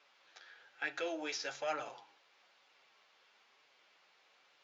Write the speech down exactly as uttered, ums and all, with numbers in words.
I go with the flow.